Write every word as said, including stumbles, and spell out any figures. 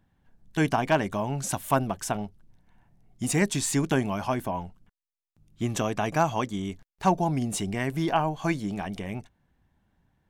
對大家嚟講十分陌生，而且絕少對外開放。現在大家可以透過面前嘅 V R 虛擬眼鏡，